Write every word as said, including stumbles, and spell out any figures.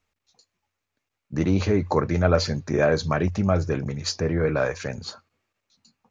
Dirige y coordina las entidades marítimas del Ministerio de la Defensa.